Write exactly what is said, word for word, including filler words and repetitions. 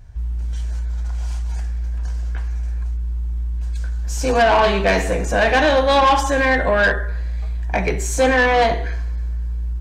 See what all you guys think. So I got it a little off-centered, or I could center it.